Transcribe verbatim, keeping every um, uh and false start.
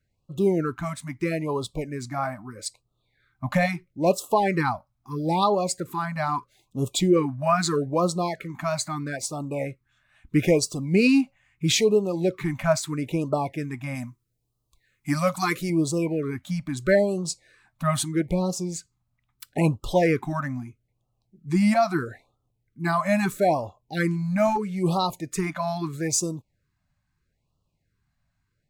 doing or Coach McDaniel is putting his guy at risk. Okay, let's find out. Allow us to find out if Tua was or was not concussed on that Sunday, because to me, he shouldn't have looked concussed when he came back in the game. He looked like he was able to keep his bearings, throw some good passes, and play accordingly. The other, now N F L, I know you have to take all of this in.